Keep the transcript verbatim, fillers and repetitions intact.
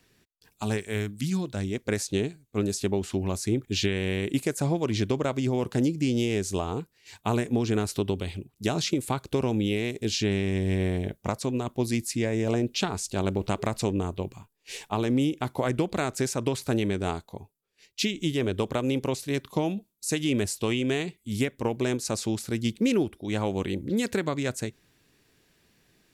Ale výhoda je presne, plne s tebou súhlasím, že i keď sa hovorí, že dobrá výhovorka nikdy nie je zlá, ale môže nás to dobehnúť. Ďalším faktorom je, že pracovná pozícia je len časť, alebo tá pracovná doba. Ale my ako aj do práce sa dostaneme dáko. Či ideme dopravným prostriedkom, sedíme, stojíme, je problém sa sústrediť minútku, ja hovorím, netreba viacej.